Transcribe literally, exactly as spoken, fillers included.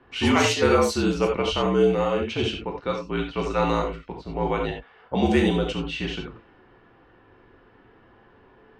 Już teraz zapraszamy na jutrzejszy podcast, bo jutro z rana już podsumowanie, omówienie meczu dzisiejszego.